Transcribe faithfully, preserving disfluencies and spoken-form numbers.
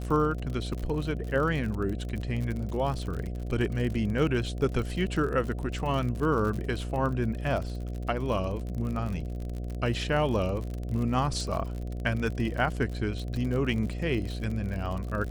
refer to the supposed Aryan roots contained in the glossary, but it may be noticed that the future of the Quechuan verb is formed in S, I love, munani, I shall love, munasa, and that the affixes denoting case in the noun are